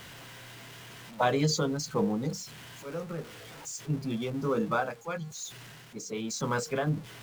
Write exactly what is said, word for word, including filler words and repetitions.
Varias zonas comunes fueron renovadas, incluyendo el bar Aquarius, que se hizo más grande.